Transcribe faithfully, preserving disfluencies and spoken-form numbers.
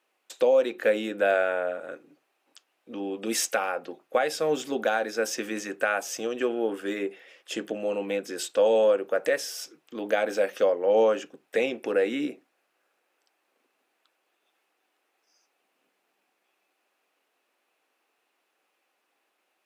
histórica aí da, do, do estado, quais são os lugares a se visitar, assim, onde eu vou ver, tipo, monumentos históricos, até lugares arqueológicos, tem por aí?